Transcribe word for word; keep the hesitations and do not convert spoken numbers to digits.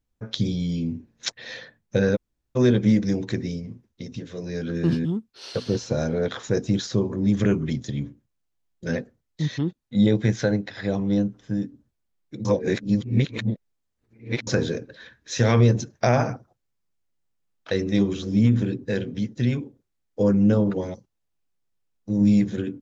aqui a ler a Bíblia um bocadinho e estive a ler, Uhum, eh, a pensar, a refletir sobre o livre-arbítrio, né? uhum, E eu pensar em que realmente, bom, aquilo- ou seja, se realmente há em Deus livre-arbítrio ou não há